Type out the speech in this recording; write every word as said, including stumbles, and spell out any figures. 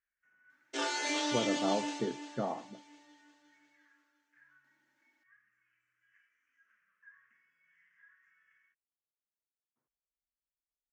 What about his job?